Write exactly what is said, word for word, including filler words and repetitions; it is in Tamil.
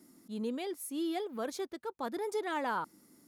இனிமேல் சீஎல் வருஷத்துக்கு பதினஞ்சு நாளா?